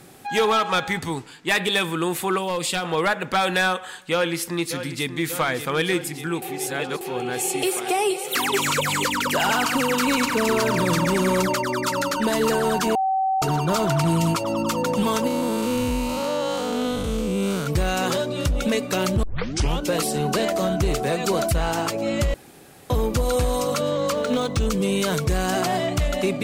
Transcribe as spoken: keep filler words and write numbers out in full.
Yo, what up, my people? Yagi level on follow us. We're right about now. You're listening to D J B five. I'm a lady blue. It's gay. Melody on me. Money. Make a no one person wake on the beg water. Oh, oh, not to me and God.